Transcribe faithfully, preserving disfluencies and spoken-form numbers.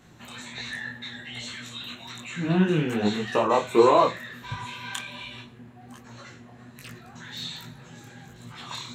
Mmm, sarap-sarap.